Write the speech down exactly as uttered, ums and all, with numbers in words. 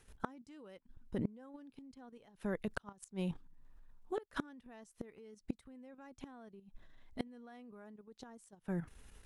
I do it, but no one can tell the effort it costs me. What contrast there is between their vitality and the languor under which I suffer.